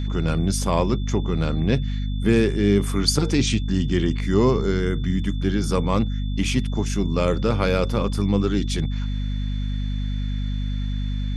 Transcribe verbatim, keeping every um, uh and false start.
önemli, sağlık çok önemli ve e, fırsat eşitliği gerekiyor e, büyüdükleri zaman eşit koşullarda hayata atılmaları için.